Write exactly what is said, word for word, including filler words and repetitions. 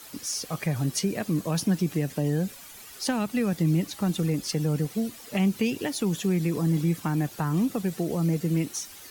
og kan håndtere dem, også når de bliver vrede, så oplever demenskonsulent Charlotte Ruh, at en del af sosu-eleverne ligefrem er bange for beboere med demens,